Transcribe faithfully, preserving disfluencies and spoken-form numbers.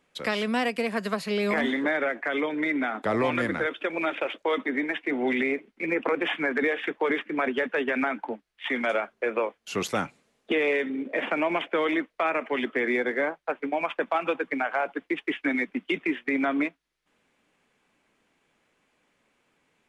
σας. Καλημέρα κύριε Χατζηβασιλείου. Καλημέρα, καλό μήνα. Καλό Μόνο μήνα. Επιτρέψτε μου να σας πω, επειδή είναι στη Βουλή, είναι η πρώτη συνεδρίαση χωρίς τη Μαριέτα Γιαννάκου σήμερα εδώ. Σωστά. Και αισθανόμαστε όλοι πάρα πολύ περίεργα. Θα θυμόμαστε πάντοτε την αγάπη της, τη συνενετική της δύναμη.